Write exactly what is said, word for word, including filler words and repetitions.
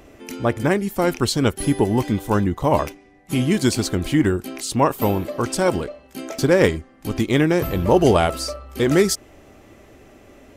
Like ninety-five percent of people looking for a new car, he uses his computer, smartphone, or tablet. Today, with the internet and mobile apps, it may